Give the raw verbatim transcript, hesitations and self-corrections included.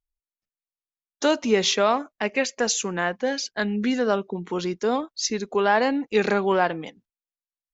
Tot i això, aquestes sonates, en vida del compositor, circularen irregularment.